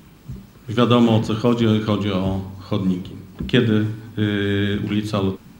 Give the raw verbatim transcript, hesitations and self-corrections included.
Wiadomo, o co chodzi, chodzi o chodniki. Kiedy yy, ulica